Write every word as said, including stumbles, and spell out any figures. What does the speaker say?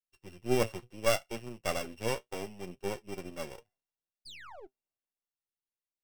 Tortuga Tortuga és un televisor o un monitor d'ordinador?